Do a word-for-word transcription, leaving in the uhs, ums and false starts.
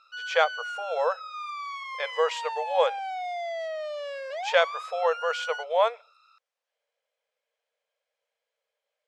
to chapter four and verse number one. Chapter four and verse number one.